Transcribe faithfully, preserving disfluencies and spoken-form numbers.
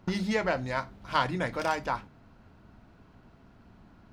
ที่เหี้ยแบบเนี้ยหาที่ไหนก็ได้จ้ะ